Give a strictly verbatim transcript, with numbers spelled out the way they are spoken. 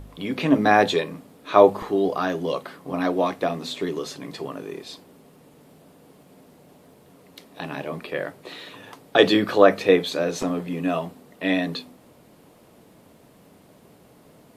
You can imagine how cool I look when I walk down the street listening to one of these. And I don't care. I do collect tapes, as some of you know, and